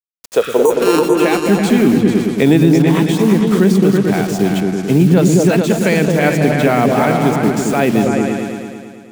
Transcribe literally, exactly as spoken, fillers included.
to Philippians chapter two, and it is actually a Christmas passage, and he does such a fantastic job. I'm just excited